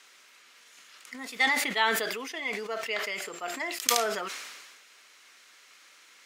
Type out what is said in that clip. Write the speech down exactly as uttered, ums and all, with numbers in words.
Znači, danas je dan za druženje, ljubav, prijateljstvo, partnerstvo.